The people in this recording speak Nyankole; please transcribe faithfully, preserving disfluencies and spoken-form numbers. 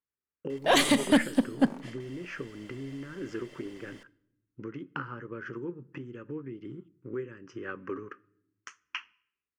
Obutimba bushatu bwine eshonda ina zirikwingana buri aha rubaju rw'obupiira bubiri bw'erangi ya bururu.